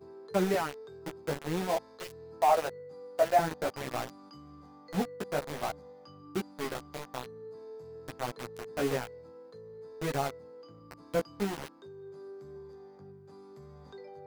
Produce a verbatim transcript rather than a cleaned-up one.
कल्याण, पार्वती कल्याण करने वाली, मुक्त करने वाली, कल्याण ये रात